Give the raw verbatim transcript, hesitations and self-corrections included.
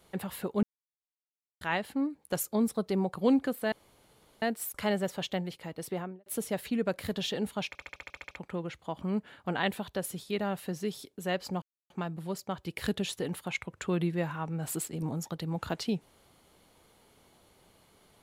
einfach für uns greifen, dass unsere Demo- Grundgesetz keine Selbstverständlichkeit ist. Wir haben letztes Jahr viel über kritische Infrastruktur gesprochen und einfach, dass sich jeder für sich selbst noch mal bewusst macht, die kritischste Infrastruktur, die wir haben, das ist eben unsere Demokratie.